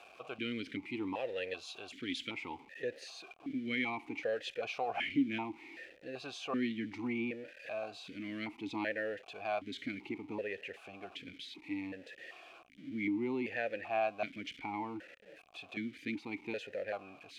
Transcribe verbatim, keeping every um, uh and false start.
What they're doing with computer modeling is, is pretty special. It's way off the charts special right now. This is sort of your dream as an R F designer, to have this kind of capability at your fingertips. And we really haven't had that much power to do things like this without having